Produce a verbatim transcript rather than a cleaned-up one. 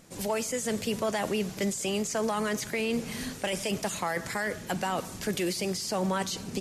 voices and people that we've been seeing so long on screen, but I think the hard part about producing so much